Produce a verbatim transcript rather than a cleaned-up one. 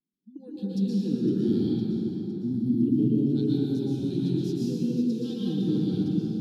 more contemporary.